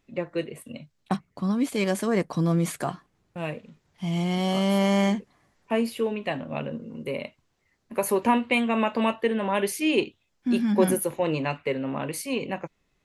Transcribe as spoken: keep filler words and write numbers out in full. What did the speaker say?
略ですね。あ、この店がすごいで、このミスか。はい。へなんかそういえ。う対象みたいなのがあるんで、なんかそう短編がまとまってるのもあるし、ふんふんふん。一個ずつ本になってるのもあるし、なんか